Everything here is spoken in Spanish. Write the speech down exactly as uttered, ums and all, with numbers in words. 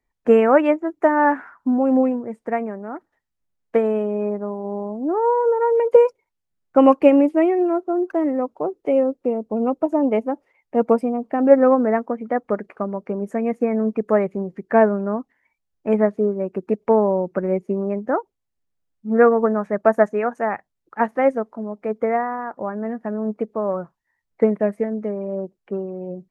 Que oye, eso está muy, muy extraño, ¿no? Pero no, normalmente como que mis sueños no son tan locos, te digo que pues no pasan de eso, pero pues sin en cambio luego me dan cosita porque como que mis sueños tienen un tipo de significado, ¿no? Es así de qué tipo predecimiento. Luego, bueno, se pasa así, o sea, hasta eso, como que te da, o al menos a mí un tipo sensación de que